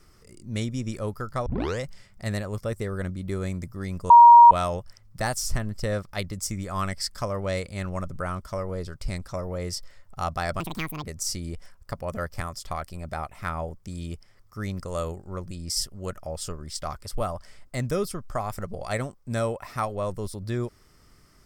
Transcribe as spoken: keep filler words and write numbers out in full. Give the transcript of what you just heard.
maybe the ochre color, and then it looked like they were going to be doing the green glow. Well, that's tentative. I did see the onyx colorway and one of the brown colorways or tan colorways uh, by a bunch of accounts, and I did see a couple other accounts talking about how the green glow release would also restock as well, and those were profitable. I don't know how well those will do.